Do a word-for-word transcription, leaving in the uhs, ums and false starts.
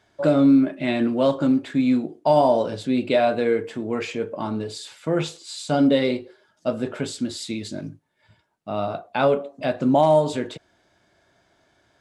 Welcome and welcome to you all as we gather to worship on this first Sunday of the Christmas season. Uh, out at the malls or